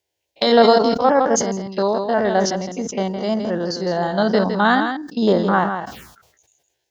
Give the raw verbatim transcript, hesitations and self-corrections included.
El logotipo representó la relación existente entre los ciudadanos de Omán y el mar.